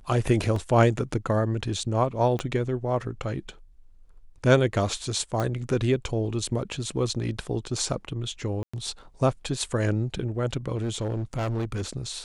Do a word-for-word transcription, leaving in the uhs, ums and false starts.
I think he'll find that the garment is not altogether watertight. Then Augustus, finding that he had told as much as was needful to Septimus Jones, left his friend and went about his own family business.